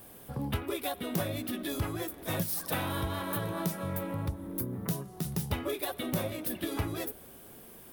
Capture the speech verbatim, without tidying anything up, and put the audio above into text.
We got the way to do it this time. We got the way to do it.